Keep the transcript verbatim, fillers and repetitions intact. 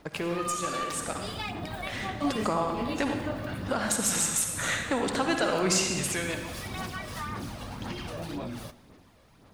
強烈じゃないですか。とかでもあそうそうそうそうでも食べたら美味しいんですよね。